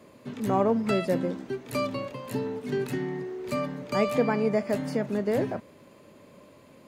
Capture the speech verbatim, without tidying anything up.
নরম হয়ে যাবে। আরেকটা বানিয়ে দেখাচ্ছি আপনাদের।